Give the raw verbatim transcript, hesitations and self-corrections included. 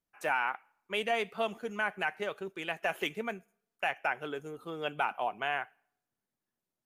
จะไม่ได้เพิ่มขึ้นมากนักเทียบกับครึ่งปีแรกแต่สิ่งที่มันแตกต่างกันเลยคือคือเงินบาทอ่อนมาก